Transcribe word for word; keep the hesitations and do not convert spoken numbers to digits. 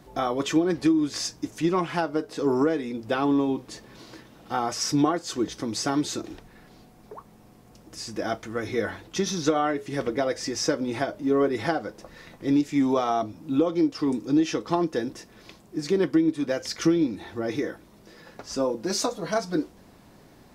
uh, what you want to do is, if you don't have it already, download uh, Smart Switch from Samsung. This is the app right here. Chances are, if you have a Galaxy S seven, you have you already have it. And if you uh, log in through initial content, it's going to bring you to that screen right here. So this software has been